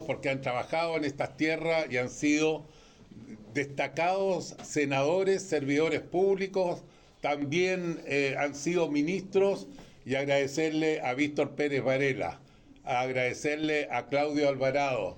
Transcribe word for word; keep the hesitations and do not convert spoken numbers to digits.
porque han trabajado en estas tierras y han sido destacados senadores, servidores públicos, también eh, han sido ministros, y agradecerle a Víctor Pérez Varela, agradecerle a Claudio Alvarado,